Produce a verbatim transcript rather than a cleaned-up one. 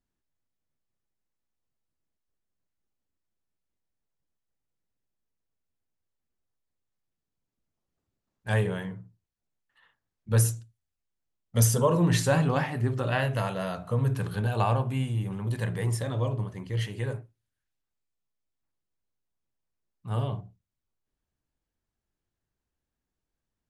ايوه ايوه. بس بس برضه مش سهل واحد يفضل قاعد على قمة الغناء العربي لمدة أربعين سنة، برضه ما تنكرش كده. اه.